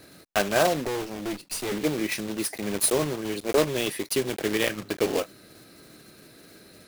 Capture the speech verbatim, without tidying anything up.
Она должен быть всеобъемлющим, недискриминационным, международно и эффективно проверяемым договором.